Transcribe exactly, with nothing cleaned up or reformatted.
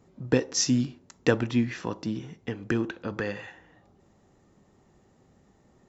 Betsy, W D forty and Build-A-Bear